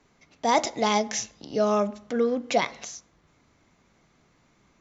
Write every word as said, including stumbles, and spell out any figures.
Bad likes your blue jeans.